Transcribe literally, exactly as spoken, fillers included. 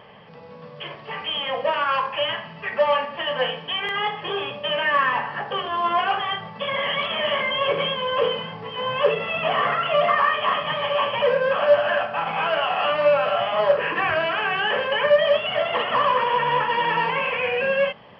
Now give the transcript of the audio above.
Kentucky walking, going to the U T, and I love it.